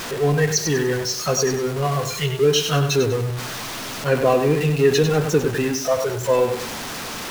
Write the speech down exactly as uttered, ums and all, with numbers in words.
my own experience as a learner of English and German, I value engaging activities that involve